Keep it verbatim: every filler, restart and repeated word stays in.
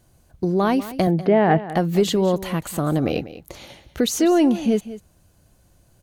Life and Death, a Visual Taxonomy. Pursuing his